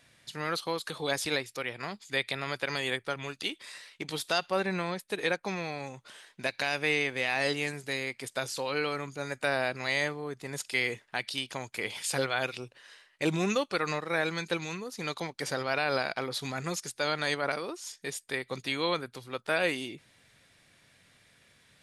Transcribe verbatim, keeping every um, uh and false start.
Los primeros juegos que jugué así la historia, ¿no? De que no meterme directo al multi. Y pues estaba padre, ¿no? Este era como de acá de, de aliens, de que estás solo en un planeta nuevo y tienes que aquí como que salvar el mundo, pero no realmente el mundo, sino como que salvar a, la- a los humanos que estaban ahí varados, este, contigo de tu flota y